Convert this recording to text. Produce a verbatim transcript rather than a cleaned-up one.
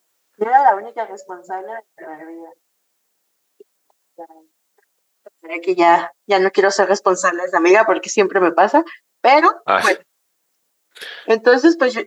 Yo era la única responsable de perder vida. Que ya, ya no quiero ser responsable de esa amiga porque siempre me pasa, pero Ay. bueno. Entonces, pues yo,